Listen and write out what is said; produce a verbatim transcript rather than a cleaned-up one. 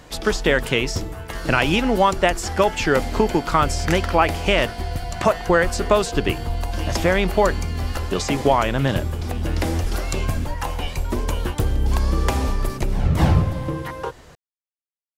per staircase, and I even want that sculpture of Kukulkan's snake-like head put where it's supposed to be. That's very important. You'll see why in a minute.